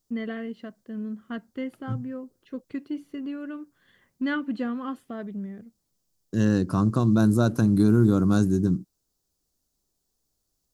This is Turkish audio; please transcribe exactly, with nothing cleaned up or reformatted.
Neler yaşattığının haddi hesabı yok. Çok kötü hissediyorum. Ne yapacağımı asla bilmiyorum. Ee, kankam ben zaten görür görmez dedim.